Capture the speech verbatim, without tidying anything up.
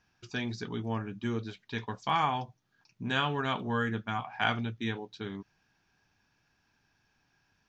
things that we wanted to do with this particular file, now we're not worried about having to be able to